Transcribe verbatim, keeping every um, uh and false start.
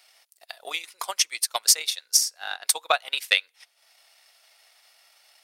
uh, or you can contribute to conversations uh, and talk about anything.